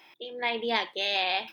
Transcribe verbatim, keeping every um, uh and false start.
ทีมอะไรดีอะแก